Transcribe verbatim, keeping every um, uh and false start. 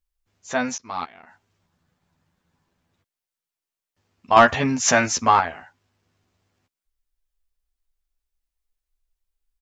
Sensmeyer. Martin Sensmeyer.